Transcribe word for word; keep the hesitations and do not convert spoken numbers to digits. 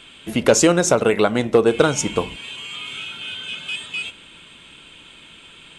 Modificaciones al reglamento de tránsito.